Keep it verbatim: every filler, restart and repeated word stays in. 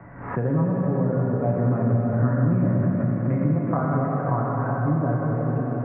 Sitting on the floor of the bedroom I'm currently in, making a project on Matthew Leslie, which is